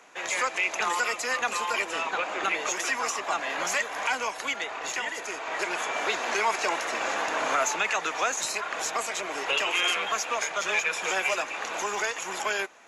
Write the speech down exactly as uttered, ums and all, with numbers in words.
Soit, non, vous arrêtez, non, vous êtes arrêté. Non, non, mais donc si vous restez pas, c'est alors. Oui, mais carte d'identité. Oui, donnez-moi votre carte d'identité. Voilà, c'est ma carte de presse. C'est pas ça que j'ai demandé. C'est mon passeport, je suis pas belge. Voilà, vous l'aurez, je vous le ferai.